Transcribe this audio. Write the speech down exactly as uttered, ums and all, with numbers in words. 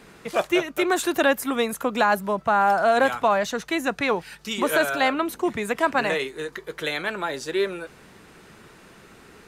Ti, ti imaš tudi rad slovensko glasbo, pa uh, rad ja. poješ, še kaj zapel? Boste uh, s Klemnom skupaj, zakaj pa ne? Lej, Klemen ima izremen